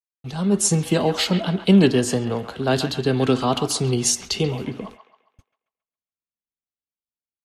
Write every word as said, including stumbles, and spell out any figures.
Damit sind wir auch schon am Ende der Sendung, leitete der Moderator zum nächsten Thema über.